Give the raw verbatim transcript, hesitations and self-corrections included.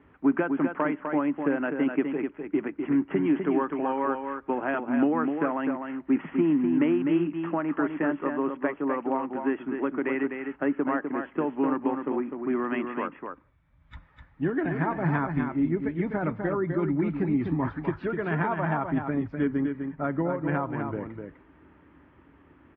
We've got some price points, and I think if it, if it continues to work lower, we'll have more selling. We've seen maybe twenty percent of those speculative long positions liquidated. I think the market is still vulnerable, so we, we remain short. You're going to have a happy, you've, you've had a very good week in these markets. You're going to have a happy Thanksgiving. Uh, go out and have one, Vic.